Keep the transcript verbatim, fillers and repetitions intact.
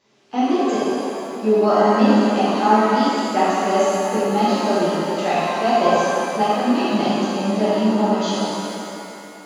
Admit it. You will admit that Harvey's success could magically attract feathers like a magnet in the infomercial.